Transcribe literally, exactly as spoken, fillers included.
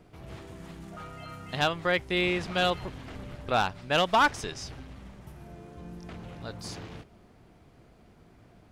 And have them break these metal blah, metal boxes. Let's